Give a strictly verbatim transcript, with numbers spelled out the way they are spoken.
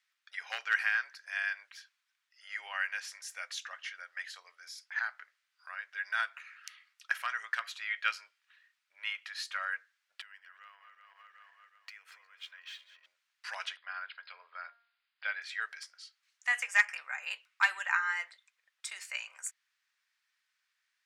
you hold their hand, and you are in essence that structure that makes all of this happen, right? They're not, a funder who comes to you doesn't need to start doing their own deal flow origination, project management, all of that. That is your business. That's exactly right. I would add two things.